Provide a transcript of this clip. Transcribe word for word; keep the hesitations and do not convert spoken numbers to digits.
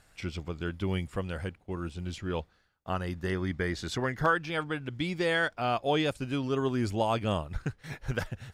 pictures of what they're doing from their headquarters in Israel on a daily basis. So we're encouraging everybody to be there. Uh, all you have to do literally is log on. that,